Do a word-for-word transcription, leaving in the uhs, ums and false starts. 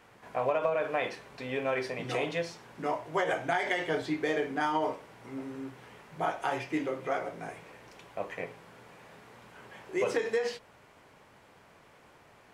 And what about at night? Do you notice any no, changes? No. Well, at night I can see better now, um, but I still don't drive at night. Okay. It's a, this